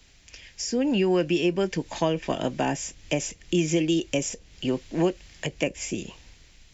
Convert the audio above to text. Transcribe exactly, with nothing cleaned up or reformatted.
Soon you will be able to call for A bus as easily as you would A taxi